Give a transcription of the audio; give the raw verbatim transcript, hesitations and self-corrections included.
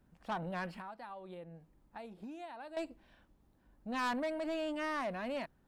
สั่งงานเช้าจะเอาเย็นไอ้เหี้ยแล้วไอ้งานแม่งไม่ได้ง่ายๆนะเนี่ย